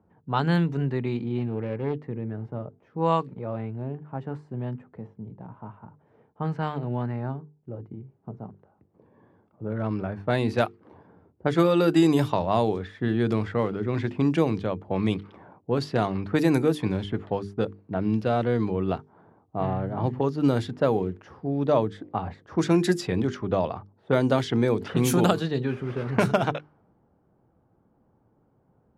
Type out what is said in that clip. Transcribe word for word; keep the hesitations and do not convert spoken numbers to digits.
많은 분들이 이 노래를 들으면서 추억 여행을 하셨으면 좋겠습니다. 하하. 항상 응원해요. 러디. 감사합니다. 好的，让我们来翻译一下。他说：乐迪你好啊，我是悦动首尔的忠实听众，叫朴敏。我想推荐的歌曲呢是婆子的《남자를 몰라》啊，然后婆子呢是在我出道之啊出生之前就出道了，虽然当时没有听过。出道之前就出生。